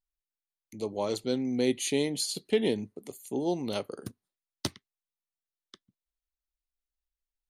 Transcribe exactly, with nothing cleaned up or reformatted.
The wise man may change his opinion, but the fool never.